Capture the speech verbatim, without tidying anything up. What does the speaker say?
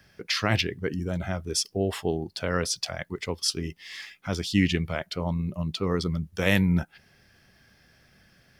But tragic that you then have this awful terrorist attack, which obviously has a huge impact on, on tourism. And then